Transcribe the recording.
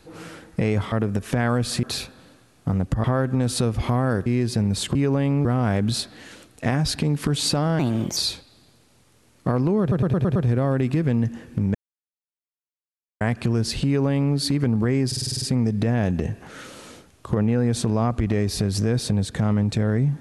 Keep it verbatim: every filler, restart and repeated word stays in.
a heart of the Pharisee, on the hardness of heart and the squealing scribes, asking for signs. Our Lord had already given miraculous healings, even raising the dead. Cornelius a Lapide says this in his commentary.